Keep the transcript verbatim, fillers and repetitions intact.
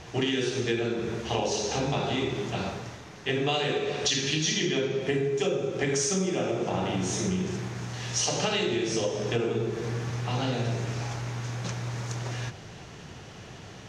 우리의 승대는 바로 사탄마귀입니다. 옛말에 지피 죽이면 백전 백성이라는 말이 있습니다. 사탄에 대해서 여러분 알아야 합니다.